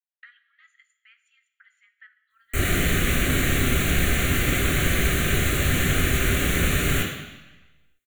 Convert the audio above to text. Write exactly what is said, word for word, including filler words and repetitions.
Algunas especies presentan órganos